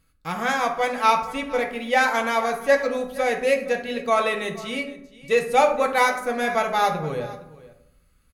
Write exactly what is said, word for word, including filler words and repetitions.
अहाँ अपन आपसी प्रक्रिया अनावश्यक रूपसँ एतेक जटिल कऽ लेने छी जे सब गोटाक समय बर्बाद होयत।